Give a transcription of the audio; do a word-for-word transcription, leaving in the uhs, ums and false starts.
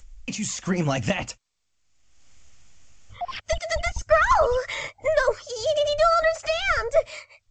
Why'd you scream like that? The, the, the scroll! No, you, you don't understand!